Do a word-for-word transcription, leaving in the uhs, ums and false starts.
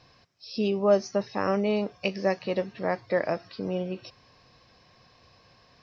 He was the founding executive director of Community Care.